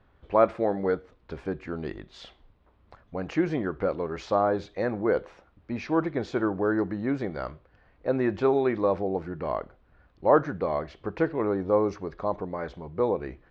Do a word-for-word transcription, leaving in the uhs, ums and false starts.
Platform width to fit your needs. When choosing your pet loader size and width, be sure to consider where you'll be using them and the agility level of your dog. Larger dogs, particularly those with compromised mobility,